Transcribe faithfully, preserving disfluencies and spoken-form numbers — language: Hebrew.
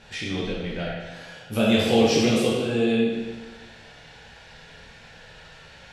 שיהיו יותר מדי. ואני יכול שוב לנסות...